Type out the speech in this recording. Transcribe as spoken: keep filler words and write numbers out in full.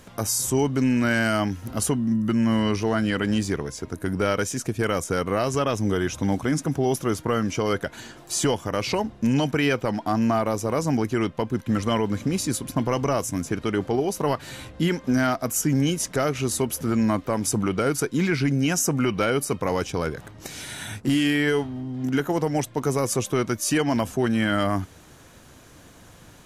особенное, особенное желание иронизировать. Это когда Российская Федерация раз за разом говорит, что на украинском полуострове с правами человека все хорошо, но при этом она раз за разом блокирует попытки международных миссий, собственно, пробраться на территорию полуострова и э, оценить, как же, собственно, там соблюдаются или же не соблюдаются права человека. И для кого-то может показаться, что эта тема на фоне